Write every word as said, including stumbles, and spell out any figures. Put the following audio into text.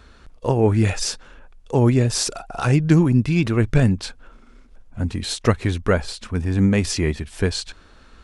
Oh, yes, oh, yes, I do indeed repent." And he struck his breast with his emaciated fist.